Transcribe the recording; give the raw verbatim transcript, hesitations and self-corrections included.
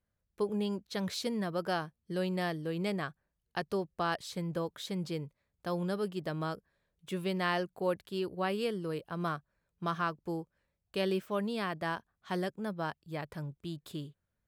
ꯄꯨꯛꯅꯤꯡ ꯆꯪꯁꯤꯟꯅꯕꯒ ꯂꯣꯏꯅ ꯂꯣꯏꯅꯅ ꯑꯇꯣꯞꯄ ꯁꯤꯟꯗꯣꯛ ꯁꯤꯟꯖꯤꯟ ꯇꯧꯅꯕꯒꯤꯗꯃꯛ ꯖꯨꯚꯦꯅꯥꯏꯜ ꯀꯣꯔꯠꯀꯤ ꯋꯥꯌꯦꯜꯂꯣꯏ ꯑꯃ ꯃꯍꯥꯛꯄꯨ ꯀꯦꯂꯤꯐꯣꯔꯅꯤꯌꯥꯗ ꯍꯜꯂꯛꯅꯕ ꯌꯥꯊꯪ ꯄꯤꯈꯤ꯫